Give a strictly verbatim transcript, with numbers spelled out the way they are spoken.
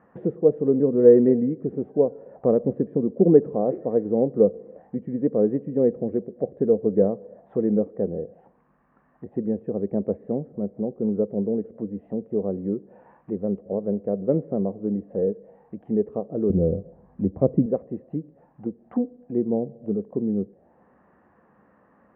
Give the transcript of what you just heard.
Que ce soit sur le mur de la M L I, que ce soit par la conception de courts-métrages, par exemple, utilisés par les étudiants étrangers pour porter leur regard sur les mœurs canaises. Et c'est bien sûr avec impatience maintenant que nous attendons l'exposition qui aura lieu les vingt-trois, vingt-quatre, vingt-cinq mars deux mille seize et qui mettra à l'honneur les pratiques artistiques de tous les membres de notre communauté.